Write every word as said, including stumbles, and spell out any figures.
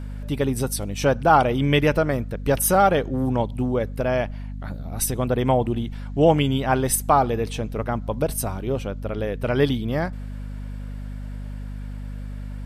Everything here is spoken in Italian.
verticalizzazione, cioè dare immediatamente, piazzare uno, due, tre, a seconda dei moduli, uomini alle spalle del centrocampo avversario, cioè tra le, tra le linee,